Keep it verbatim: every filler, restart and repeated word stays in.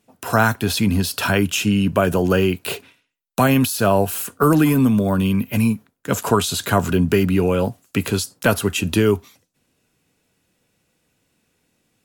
practicing his Tai Chi by the lake by himself early in the morning. And he, of course, is covered in baby oil because that's what you do.